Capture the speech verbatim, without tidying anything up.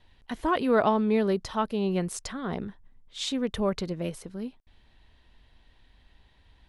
"I thought you were all merely talking against time," she retorted evasively.